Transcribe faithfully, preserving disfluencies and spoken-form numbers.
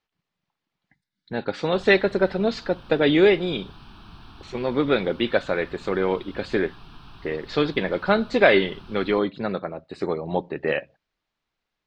なんかその生活が楽しかったがゆえに、その部分が美化されてそれを活かせるって、正直なんか勘違いの領域なのかなってすごい思ってて、